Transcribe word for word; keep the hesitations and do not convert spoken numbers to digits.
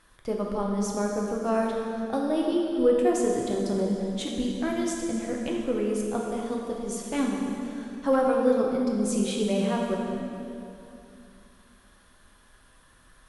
To have upon this mark of regard, a lady who addresses a gentleman should be earnest in her inquiries of the health of his family, however little intimacy she may have with him.